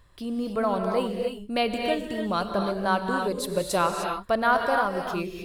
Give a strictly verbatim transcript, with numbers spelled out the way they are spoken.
ਯਕੀਨੀ ਬਣਾਉਣ ਲਈ ਮੈਡੀਕਲ ਟੀਮਾਂ ਤਮਿਲਨਾਡੂ ਵਿੱਚ ਬਚਾਅ ਪਨਾਹ ਘਰਾਂ ਵਿਖੇ